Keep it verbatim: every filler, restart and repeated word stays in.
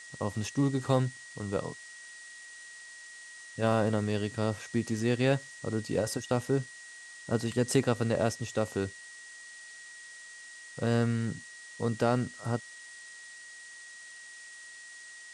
auf den Stuhl gekommen und wer, ja, in Amerika spielt die Serie, oder die erste Staffel. Also ich erzähle gerade von der ersten Staffel. Ähm, und dann hat